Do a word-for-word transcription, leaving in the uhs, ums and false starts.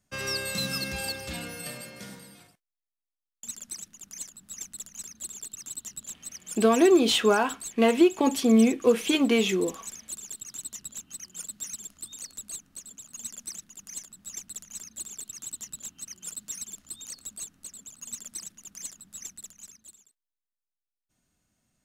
Dans le nichoir, la vie continue au fil des jours.